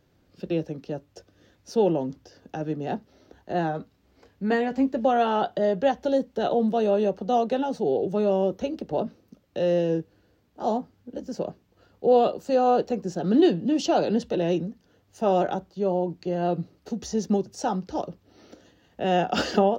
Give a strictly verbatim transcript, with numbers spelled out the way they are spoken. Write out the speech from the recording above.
För det tänker jag att så långt är vi med. Eh, men jag tänkte bara eh, berätta lite om vad jag gör på dagarna och så. Och vad jag tänker på. Eh, ja, lite så. Och för jag tänkte så här, men nu, nu kör jag, nu spelar jag in. För att jag eh, tog precis mot ett samtal. Eh, ja,